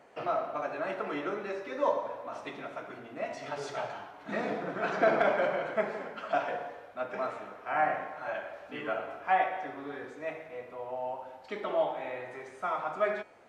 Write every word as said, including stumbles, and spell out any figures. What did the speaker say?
まあバカじゃない人もいるんですけど、まあ素敵な作品にね、確かにねはいなってますよ。はいはいリーダーはいということでですね、えっとチケットも絶賛発売中。